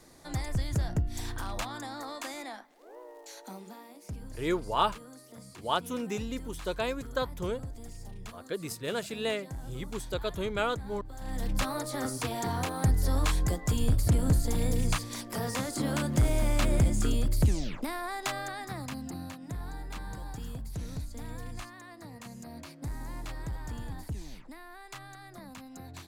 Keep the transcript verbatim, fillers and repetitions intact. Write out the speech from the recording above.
अरे व्वा, वाचून दिल्लीं पुस्तकांय विकतात थंय? म्हाका दिसलें नाशिल्लें हीं पुस्तकां थंय मेळत म्हूण.